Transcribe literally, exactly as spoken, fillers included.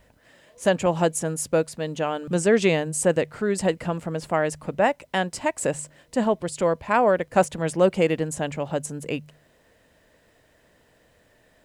Central Hudson spokesman John Mazurjian said that crews had come from as far as Quebec and Texas to help restore power to customers located in Central Hudson's eight